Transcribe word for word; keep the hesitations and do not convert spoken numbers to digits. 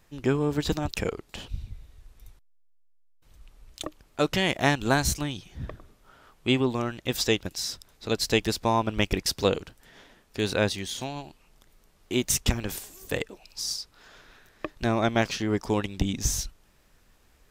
go over to that code. Okay, and lastly, we will learn if statements. So let's take this bomb and make it explode. Because as you saw, it kind of fails. Now I'm actually recording these